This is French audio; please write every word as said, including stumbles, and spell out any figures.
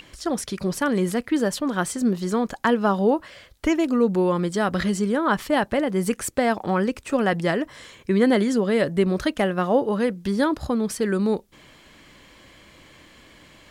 En ce qui concerne les accusations de racisme visant Álvaro, T V Globo, un média brésilien, a fait appel à des experts en lecture labiale et une analyse aurait démontré qu'Álvaro aurait bien prononcé le mot